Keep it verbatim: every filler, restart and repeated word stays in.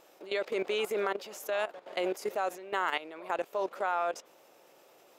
the European Bees in Manchester in two thousand nine, and we had a full crowd